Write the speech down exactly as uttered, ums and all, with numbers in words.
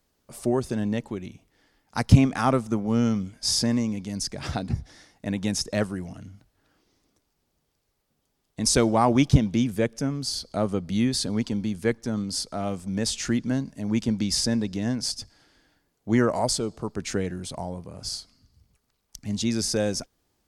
forth in iniquity. I came out of the womb sinning against God and against everyone. And so while we can be victims of abuse and we can be victims of mistreatment and we can be sinned against, we are also perpetrators, all of us. And Jesus says,